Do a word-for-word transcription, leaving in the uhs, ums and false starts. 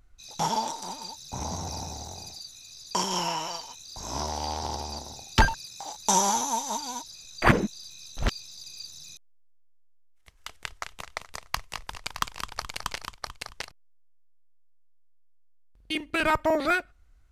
Imperatorze?